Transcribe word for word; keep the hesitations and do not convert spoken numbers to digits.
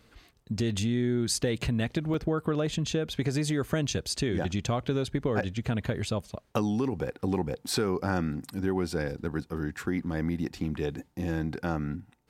Did you stay connected with work relationships? Because these are your friendships too. Yeah. Did you talk to those people, or I, did you kind of cut yourself off? A little bit, a little bit. So um, there was a there was a retreat my immediate team did, and um,